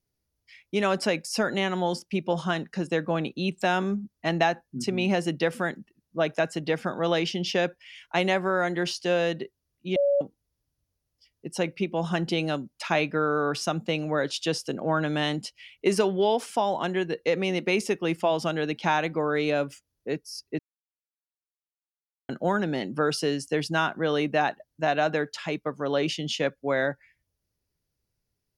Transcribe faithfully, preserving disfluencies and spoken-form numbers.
You know, it's like certain animals people hunt because they're going to eat them. And that mm-hmm. to me has a different, like that's a different relationship. I never understood, you know, it's like people hunting a tiger or something where it's just an ornament. Is a wolf fall under the, I mean, it basically falls under the category of it's, it's an ornament versus there's not really that, that other type of relationship where